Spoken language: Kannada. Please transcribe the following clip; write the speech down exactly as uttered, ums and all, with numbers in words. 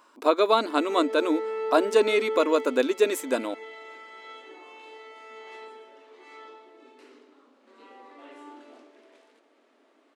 ಭಗವಾನ್ ಹನುಮಂತನು ಅಂಜನೇರಿ ಪರ್ವತದಲ್ಲಿ ಜನಿಸಿದನು.